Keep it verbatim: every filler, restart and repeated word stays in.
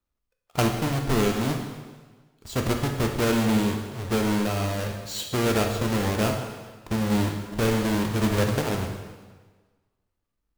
alcuni temi, soprattutto quelli della sfera sonora, quindi quelli riguardanti